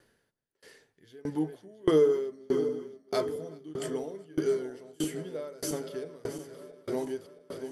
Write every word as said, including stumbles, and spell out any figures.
J'aime beaucoup euh, apprendre d'autres langues. Euh, J'en suis là à la cinquième. La langue est